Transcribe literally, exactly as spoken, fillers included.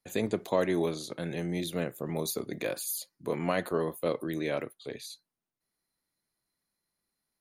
I think the party was an amusement for most of the guests, but Micro felt really out of place.